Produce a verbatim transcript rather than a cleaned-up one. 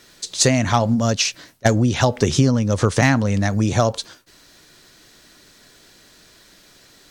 saying how much that we helped the healing of her family and that we helped